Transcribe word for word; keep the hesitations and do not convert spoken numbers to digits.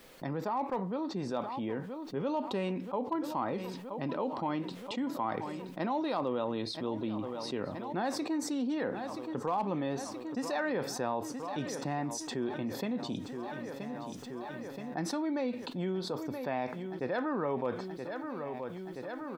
And with our probabilities up here, we will obtain zero point five and zero point two five, and all the other values will be zero. Now, as you can see here, the problem is this area of cells extends to infinity. And so we make use of the fact that every robot that every robot that every